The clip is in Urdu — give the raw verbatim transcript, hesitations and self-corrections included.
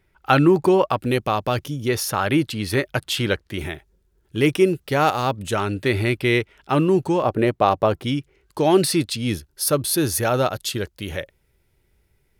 انو کو اپنے پاپا کی یہ ساری چیزیں اچھی لگتی ہیں، لیکن کیا آپ جانتے ہیں کہ انو کو اپنے پاپا کی کون سی چیز سب سے زیادہ اچھی لگتی ہے؟